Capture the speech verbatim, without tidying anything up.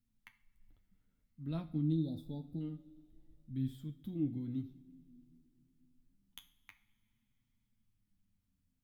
Blakuni yaswaku bisutunguni.